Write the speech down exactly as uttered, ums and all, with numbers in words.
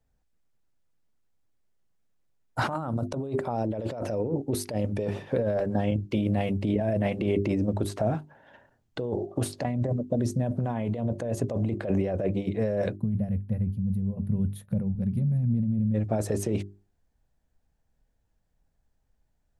हाँ मतलब वो एक आ, लड़का था वो उस टाइम पे नाइनटी नाइनटी या नाइनटी एटीज में कुछ था। तो उस टाइम पे मतलब इसने अपना आइडिया मतलब ऐसे पब्लिक कर दिया था कि अ, कोई डायरेक्टर है कि मुझे वो अप्रोच करो करके, मैं मेरे मेरे मेरे पास ऐसे ही।